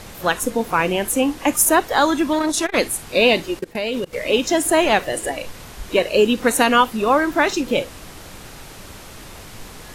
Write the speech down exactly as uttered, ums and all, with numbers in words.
flexible financing, accept eligible insurance, and you can pay with your H S A F S A. Get eighty percent off your impression kit.